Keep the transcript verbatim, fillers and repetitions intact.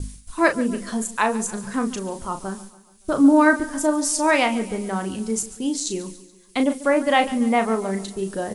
Partly because I was uncomfortable, Papa, but more because I was sorry I had been naughty and displeased you, and afraid that I can never learn to be good.